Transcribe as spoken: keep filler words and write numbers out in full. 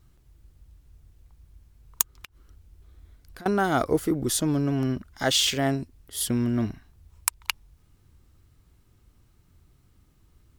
Kana a ofi bosom no mu ahyerɛn sum no mu.